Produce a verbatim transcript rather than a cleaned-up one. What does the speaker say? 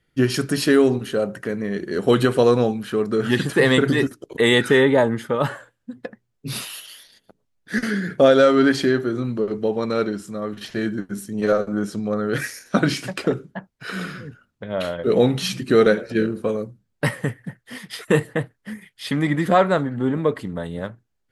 Yaşıtı şey olmuş artık hani e, hoca falan olmuş orada Yaşıtı öğretim emekli görevlisi. E Y T'ye gelmiş falan. Hala böyle şey yapıyorsun böyle babanı arıyorsun abi şey diyorsun ya diyorsun bana bir harçlık gör. Ha. Ve on kişilik öğrenci evi falan. Şimdi gidip harbiden bir bölüm bakayım ben ya.